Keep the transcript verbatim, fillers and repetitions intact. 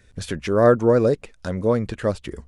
Mister Gerard Roylake, I'm going to trust you.